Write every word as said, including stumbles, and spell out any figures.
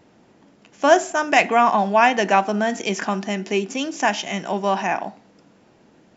First, some background on why the government is contemplating such an overhaul.